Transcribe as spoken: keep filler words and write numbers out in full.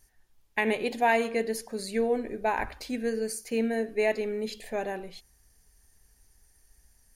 Eine etwaige Diskussion über aktive Systeme wäre dem nicht förderlich.